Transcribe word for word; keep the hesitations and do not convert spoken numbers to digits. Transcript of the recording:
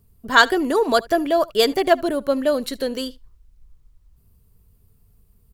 భాగంను మొత్తంలో ఎంత డబ్బు రూపంలో ఉంచుతుంది?